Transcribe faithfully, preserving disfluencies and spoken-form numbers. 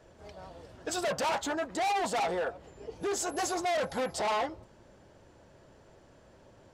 This is a doctrine of devils out here. This is, this is not a good time.